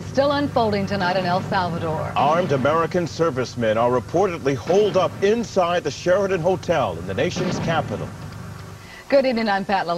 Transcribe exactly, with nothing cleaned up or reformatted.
Still unfolding tonight in El Salvador. Armed American servicemen are reportedly holed up inside the Sheraton Hotel in the nation's capital. Good evening, I'm Pat Lalonde.